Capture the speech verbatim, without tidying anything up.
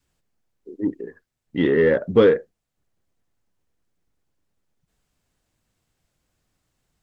Yeah, but